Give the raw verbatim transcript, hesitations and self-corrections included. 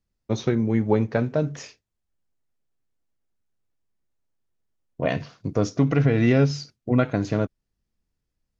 No soy muy buen cantante. Bueno, entonces tú preferirías una canción. a-